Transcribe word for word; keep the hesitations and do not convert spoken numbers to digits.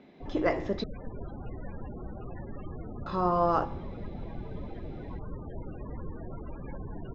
keep like searching called